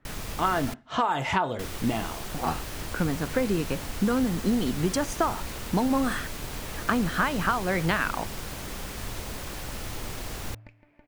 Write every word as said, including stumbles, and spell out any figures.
I'm high Haller now. 어, 그러면서 프레디에게 너는 이미 늦었어. 멍멍아. I'm high Haller now.